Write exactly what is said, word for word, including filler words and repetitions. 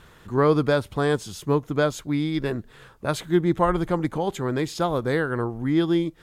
grow the best plants, to smoke the best weed, and that's going to be part of the company culture. When they sell it, they are going to really